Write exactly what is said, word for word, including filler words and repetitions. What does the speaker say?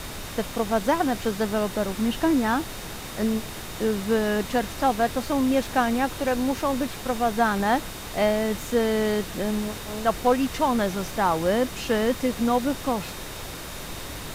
te wprowadzane przez deweloperów mieszkania w czerwcowe to są mieszkania, które muszą być wprowadzane, z, no, policzone zostały przy tych nowych kosztach.